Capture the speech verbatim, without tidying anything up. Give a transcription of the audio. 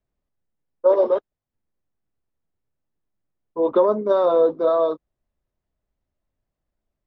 لا لا. وكمان آه، ده